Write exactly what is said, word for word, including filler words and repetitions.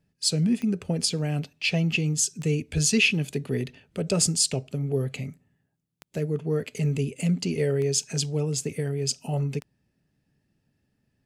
So moving the points around changes the position of the grid, but doesn't stop them working. They would work in the empty areas as well as the areas on the